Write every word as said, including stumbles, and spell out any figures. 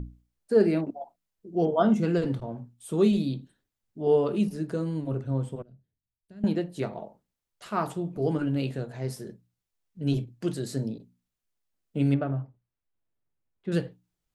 这点我我完全认同，所以我一直跟我的朋友说了，当你的脚踏出国门的那一刻开始，你不只是你，你明白吗？就是